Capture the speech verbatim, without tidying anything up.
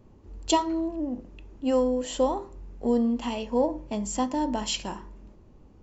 Zhang Youshuo Woon Tai Ho and Santha Bhaskar